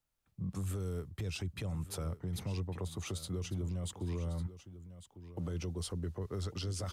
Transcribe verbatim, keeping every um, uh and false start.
w pierwszej piątce, więc może po prostu wszyscy doszli do wniosku, że obejrzą go sobie, że za